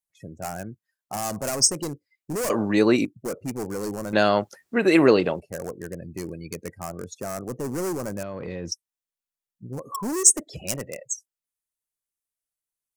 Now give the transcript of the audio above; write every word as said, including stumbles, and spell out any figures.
time. Um, but I was thinking, you know what really, what people really want to know? Really, they really don't care what you're going to do when you get to Congress, John. What they really want to know is, wh- who is the candidate?